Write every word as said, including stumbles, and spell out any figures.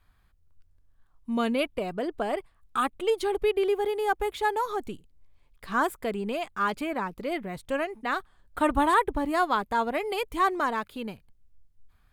મને ટેબલ પર આટલી ઝડપી ડિલિવરીની અપેક્ષા નહોતી, ખાસ કરીને આજે રાત્રે રેસ્ટોરન્ટના ખળભળાટભર્યા વાતાવરણને ધ્યાનમાં રાખીને.